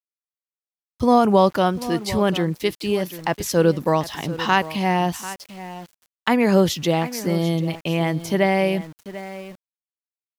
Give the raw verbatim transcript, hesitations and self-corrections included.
Hello and welcome to the two hundred fiftieth episode of the Brawl Time Podcast. I'm your host, Jackson, and today